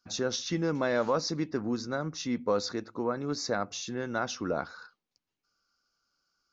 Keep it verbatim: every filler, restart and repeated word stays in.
Maćeršćiny maja wosebity wuznam při posrědkowanju serbšćiny na šulach.